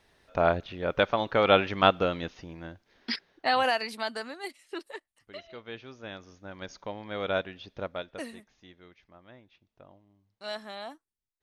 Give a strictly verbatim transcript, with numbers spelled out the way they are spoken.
Tarde. Até falam que é horário de madame, assim, né? É o horário de madame mesmo. Por isso que eu vejo os Enzos, né? Mas como o meu horário de trabalho tá flexível ultimamente, então. Aham.